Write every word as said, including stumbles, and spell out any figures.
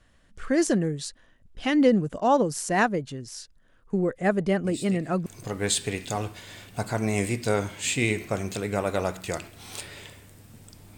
Prisoners penned in with all those savages who were evidently in an ugly... Progres spiritual la care ne invită și Părintele Gala Galaction.